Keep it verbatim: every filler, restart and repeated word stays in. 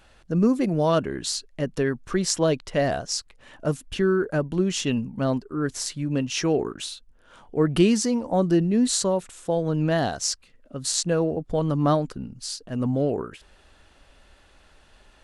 The moving waters, at their priest-like task of pure ablution round earth's human shores, or gazing on the new soft fallen mask of snow upon the mountains and the moors.